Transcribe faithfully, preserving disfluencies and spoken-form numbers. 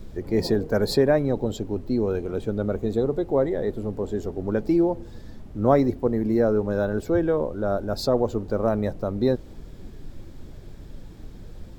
de que es el tercer año consecutivo de declaración de emergencia agropecuaria. Esto es un proceso acumulativo, no hay disponibilidad de humedad en el suelo, la, las aguas subterráneas también